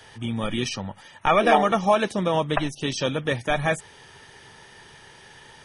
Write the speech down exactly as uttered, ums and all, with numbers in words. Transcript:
بیماری شما. اول در مورد حالتون به ما بگید که ان شاءالله بهتر هست.